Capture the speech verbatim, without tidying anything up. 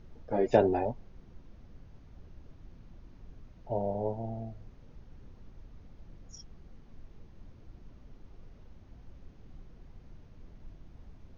알지 않나요? 어,